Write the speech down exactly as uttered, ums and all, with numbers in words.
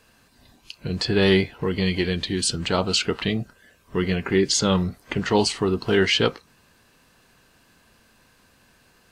And today we're going to get into some JavaScripting. We're going to create some controls for the player ship.